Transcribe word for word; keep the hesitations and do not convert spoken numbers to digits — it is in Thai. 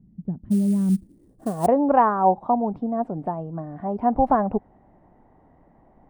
จะพยายามหาเรื่องราวข้อมูลที่น่าสนใจมาให้ท่านผู้ฟังทุก